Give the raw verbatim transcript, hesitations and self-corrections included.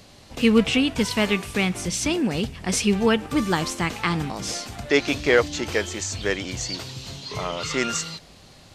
He would treat his feathered friends the same way as he would with livestock animals. Taking care of chickens is very easy uh, since